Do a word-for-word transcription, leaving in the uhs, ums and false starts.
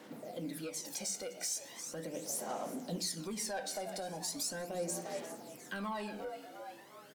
end-of-year statistics, whether it's um, and some research they've done or some surveys. And I